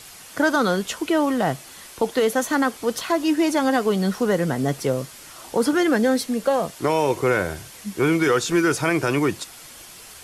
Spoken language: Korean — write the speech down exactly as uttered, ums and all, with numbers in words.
그러던 어느 초겨울날 복도에서 산악부 차기 회장을 하고 있는 후배를 만났죠. 어, 선배님 안녕하십니까? 어, 그래. 요즘도 열심히들 산행 다니고 있지.